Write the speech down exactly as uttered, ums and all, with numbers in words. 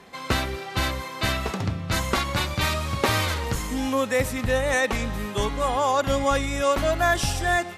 No desideri do cor voglio nascere